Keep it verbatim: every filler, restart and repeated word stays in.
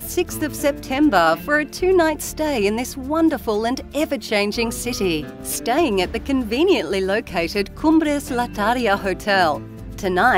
sixth of September for a two-night stay in this wonderful and ever-changing city, staying at the conveniently located Cumbres Lataria Hotel. Tonight,